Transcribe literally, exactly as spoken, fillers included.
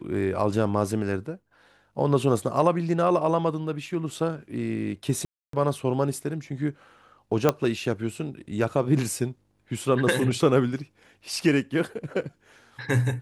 e, alacağım malzemeleri de. Ondan sonrasında alabildiğini al, alamadığında bir şey olursa e, kesin bana sormanı isterim. Çünkü ocakla iş yapıyorsun, yakabilirsin. Hüsranla sonuçlanabilir. Hiç gerek yok.